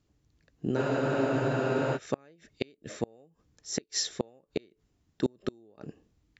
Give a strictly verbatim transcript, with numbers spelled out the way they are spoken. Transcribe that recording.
nine five eight four six four eight two two one.